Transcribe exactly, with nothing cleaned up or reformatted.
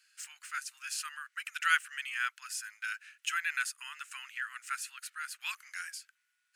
folk festival this summer, making the drive from Minneapolis and uh, joining us on the phone here on Festival Express. Welcome, guys.